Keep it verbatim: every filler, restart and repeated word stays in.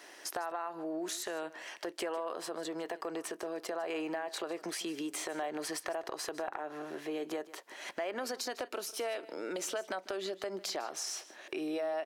stává hůř, to tělo, samozřejmě ta kondice toho těla je jiná, člověk musí víc najednou se starat o sebe a vědět. Najednou začnete prostě myslet na to, že ten čas je